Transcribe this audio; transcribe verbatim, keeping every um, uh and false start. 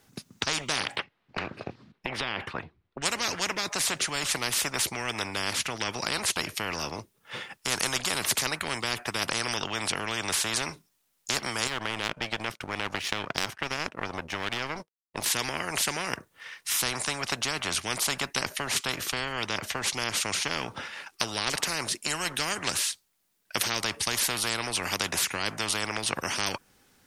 paid back. Exactly. What about what about the situation? I see this more on the national level and state fair level. And, and again, it's kind of going back to that animal that wins early in the season. It may or may not be good enough to win every show after that, or the majority of them. And some are and some aren't. Same thing with the judges. Once they get that first state fair or that first national show, a lot of times, irregardless of how they place those animals or how they describe those animals or how